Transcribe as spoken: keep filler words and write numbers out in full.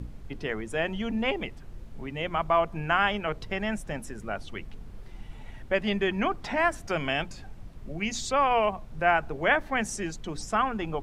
Terry's, and you name it. We named about nine or ten instances last week. But in the New Testament, we saw that the references to sounding